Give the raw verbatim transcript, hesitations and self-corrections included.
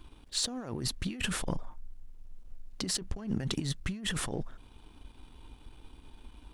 Sorrow is beautiful. Disappointment is beautiful.